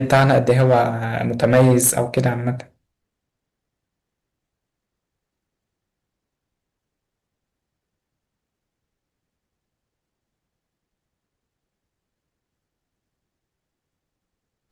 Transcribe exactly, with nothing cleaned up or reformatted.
بتاعنا قد إيه هو متميز أو كده عامة.